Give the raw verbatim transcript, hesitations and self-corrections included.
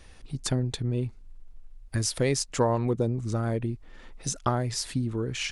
He turned to me, his face drawn with anxiety, his eyes feverish.